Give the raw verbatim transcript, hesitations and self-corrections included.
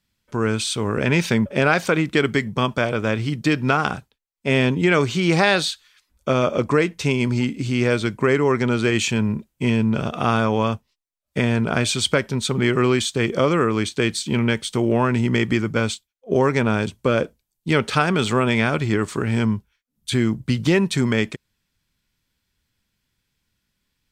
or anything. And I thought he'd get a big bump out of that. He did not. And, you know, he has uh, a great team. He he has a great organization in uh, Iowa. And I suspect in some of the early state, other early states, you know, next to Warren, he may be the best organized. But, you know, time is running out here for him to begin to make